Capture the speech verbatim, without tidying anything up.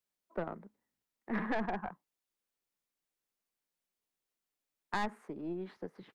Assista, assista.